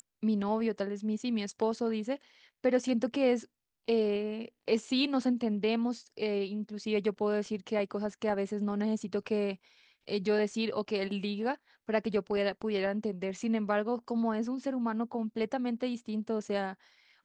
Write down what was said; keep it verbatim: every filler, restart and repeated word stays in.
mi novio, tal vez mi, sí, mi esposo dice, pero siento que es, eh, es sí, nos entendemos, eh, inclusive yo puedo decir que hay cosas que a veces no necesito que eh, yo decir o que él diga para que yo pudiera, pudiera entender. Sin embargo, como es un ser humano completamente distinto, o sea,